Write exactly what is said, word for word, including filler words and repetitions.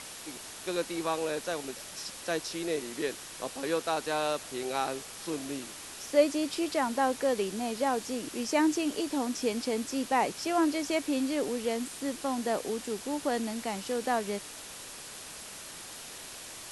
各个地方呢，在我们在区内里面，啊，保佑大家平安顺利。随即区长到各里内绕境，与乡亲一同虔诚祭拜，希望这些平日无人侍奉的无主孤魂能感受到人。